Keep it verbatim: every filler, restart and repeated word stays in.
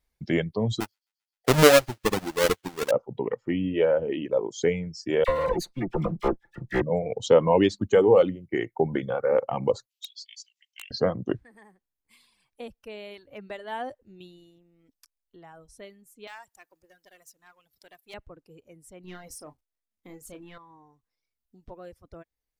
Y entonces, ¿cómo haces para ayudar a la fotografía y la docencia? Explícame un poco, porque no, o sea, no había escuchado a alguien que combinara ambas cosas. Es interesante. Es que en verdad mi, la docencia está completamente relacionada con la fotografía porque enseño eso, enseño un poco de fotografía.